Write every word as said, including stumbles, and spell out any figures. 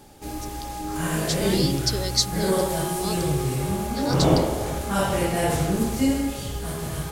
trying to explain to my mother how to do.